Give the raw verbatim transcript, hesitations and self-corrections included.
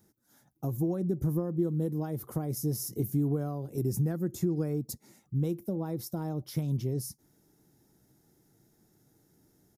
Avoid the proverbial midlife crisis, if you will. It is never too late. Make the lifestyle changes.